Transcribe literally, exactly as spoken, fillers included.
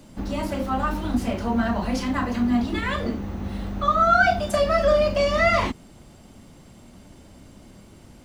เกียร์เซฟอร่าฝรั่งเศสโทรมาบอกให้ฉันไปทำงานที่นั่นโอ๊ยดีใจมากเลยแก